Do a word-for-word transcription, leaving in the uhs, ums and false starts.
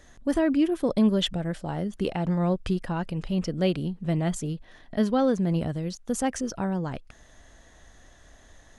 With our beautiful English butterflies, the admiral, peacock, and painted lady, Vanessae, as well as many others, the sexes are alike.